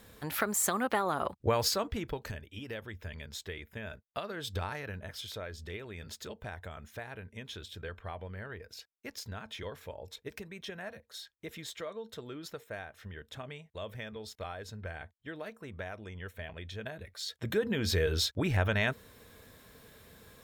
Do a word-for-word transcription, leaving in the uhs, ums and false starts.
And from Sonobello. While some people can eat everything and stay thin, others diet and exercise daily and still pack on fat and inches to their problem areas. It's not your fault. It can be genetics. If you struggle to lose the fat from your tummy, love handles, thighs, and back, you're likely battling your family genetics. The good news is we have an answer.